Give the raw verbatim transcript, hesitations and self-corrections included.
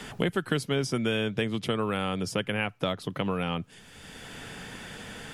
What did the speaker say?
wait for Christmas, and then things will turn around. The second half ducks will come around.